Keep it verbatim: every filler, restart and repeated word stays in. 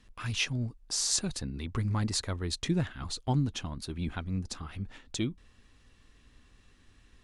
I shall certainly bring my discoveries to the house on the chance of you having the time to